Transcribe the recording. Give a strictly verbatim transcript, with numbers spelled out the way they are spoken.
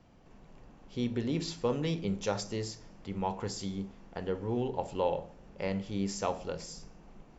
He believes firmly in justice, democracy and the rule of law, and he is selfless.